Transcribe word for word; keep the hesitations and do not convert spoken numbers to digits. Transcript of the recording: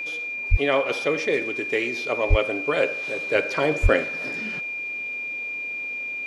you know, associated with the days of unleavened bread, that, that time frame.